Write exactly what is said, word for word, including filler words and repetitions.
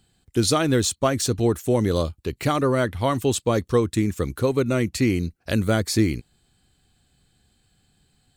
designed their spike support formula to counteract harmful spike protein from COVID nineteen and vaccine.